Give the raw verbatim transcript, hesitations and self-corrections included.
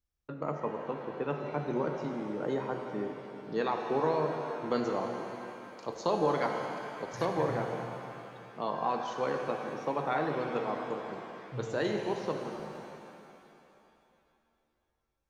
بقى فبطلت وكده، فلحد دلوقتي أي حد يلعب كورة بانزل على طول، أتصاب وأرجع تاني، أتصاب وأرجع تاني. آه، أقعد شوية بتاعة الإصابة تعالج وأنزل ألعب كورة تاني، بس أي فرصة ب